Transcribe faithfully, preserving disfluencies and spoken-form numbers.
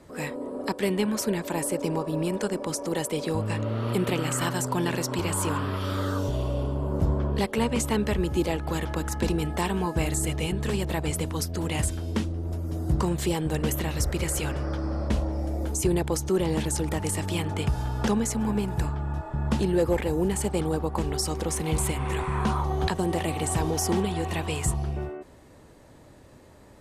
Aprendemos una frase de movimiento de posturas de yoga entrelazadas con la respiración. La clave está en permitir al cuerpo experimentar moverse dentro y a través de posturas, confiando en nuestra respiración. Si una postura le resulta desafiante, tómese un momento y luego reúnase de nuevo con nosotros en el centro, a donde regresamos una y otra vez